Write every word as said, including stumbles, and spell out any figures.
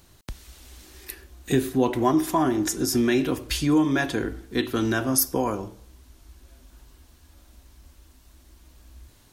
If what one finds is made of pure matter, it will never spoil.